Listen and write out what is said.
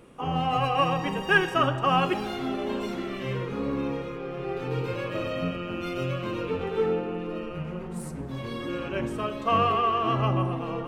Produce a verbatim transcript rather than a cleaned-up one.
Exaltavit